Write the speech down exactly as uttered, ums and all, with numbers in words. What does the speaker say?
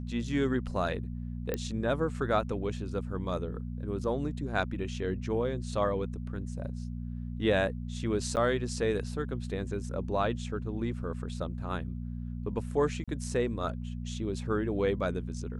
Jijiu replied that she never forgot the wishes of her mother and was only too happy to share joy and sorrow with the princess. Yet, she was sorry to say that circumstances obliged her to leave her for some time, but before she could say much, she was hurried away by the visitor.